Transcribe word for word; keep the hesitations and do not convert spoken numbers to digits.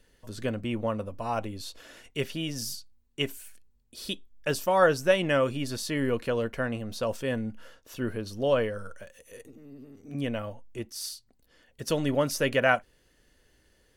is going to be one of the bodies. If he's, if he, as far as they know, he's a serial killer turning himself in through his lawyer, you know, it's, it's only once they get out.